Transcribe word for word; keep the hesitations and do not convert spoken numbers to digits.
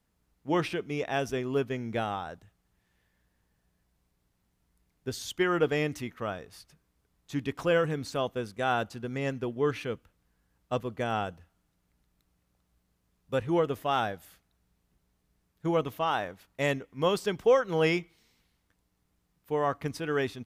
Worship me as a living God. The spirit of Antichrist, to declare himself as God, to demand the worship of a God. But who are the five? Who are the five? And most importantly, for our consideration